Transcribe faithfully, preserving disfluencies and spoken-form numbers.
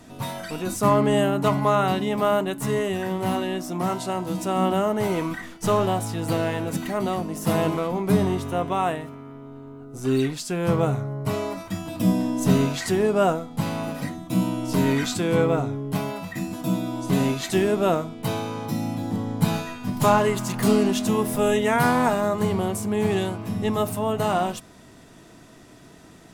Und jetzt soll mir doch mal jemand erzählen, alles im Handstand total daneben. Soll das hier sein? Das kann doch nicht sein. Warum bin ich dabei? Segestöber, Segestöber, Segestöber, Segestöber. Weil ich die grüne Stufe, ja, niemals müde, immer voll da.